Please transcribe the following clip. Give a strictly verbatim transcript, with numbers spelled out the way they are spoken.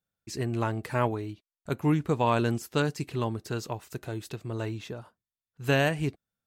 in Langkawi, a group of islands thirty kilometres off the coast of Malaysia. There he